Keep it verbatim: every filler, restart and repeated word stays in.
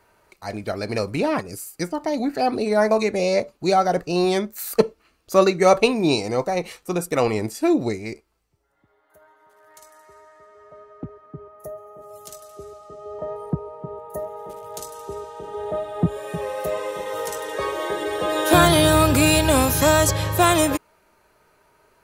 I need y'all to let me know. Be honest. It's okay. We family here. I ain't gonna get mad. We all got opinions. So leave your opinion, okay? So let's get on into it. Finally don't get no fuss. Finally